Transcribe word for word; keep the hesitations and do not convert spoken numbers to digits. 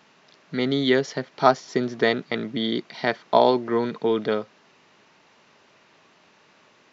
many years have passed since then and we have all grown older